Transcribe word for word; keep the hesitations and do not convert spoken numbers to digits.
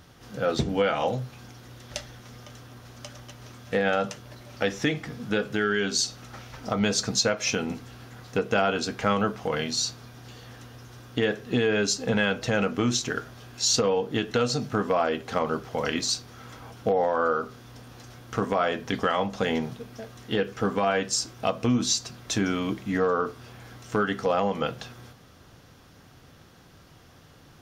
as well. And I think that there is a misconception that that is a counterpoise. It is an antenna booster, so it doesn't provide counterpoise or provide the ground plane. It provides a boost to your vertical element.